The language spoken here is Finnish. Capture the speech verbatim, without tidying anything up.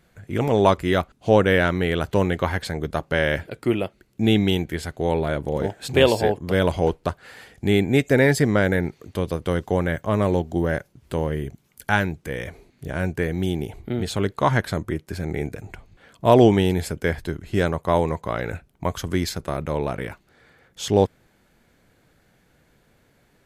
ilman lakia H D M I:llä tonni kahdeksankymmentä p. Kyllä. Niin mintissä kuin olla ja voi. No, velhoutta. velhoutta. Niin niiden ensimmäinen tota, toi kone, Analogue, toi N T ja N T Mini, mm. missä oli kahdeksanbiittisen Nintendo. Alumiinista tehty hieno kaunokainen, maksoi viisisataa dollaria. Slot